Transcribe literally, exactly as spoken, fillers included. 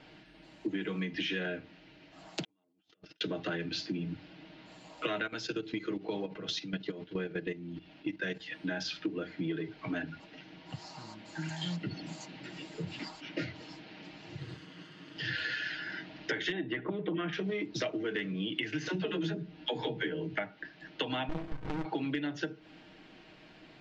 uvědomit, že třeba tajemstvím. Kládáme se do tvých rukou a prosíme tě o tvoje vedení i teď, dnes, v tuhle chvíli. Amen. Takže děkuji Tomášovi za uvedení. Jestli jsem to dobře pochopil, tak to má kombinace